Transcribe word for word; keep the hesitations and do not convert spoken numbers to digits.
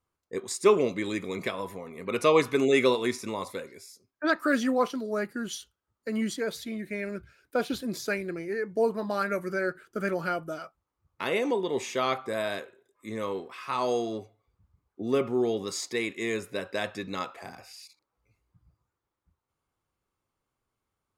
It still won't be legal in California, but it's always been legal, at least in Las Vegas. Isn't that crazy? You're watching the Lakers and U C S C and U K. That's just insane to me. It blows my mind over there that they don't have that. I am a little shocked at, you know, how liberal the state is that that did not pass.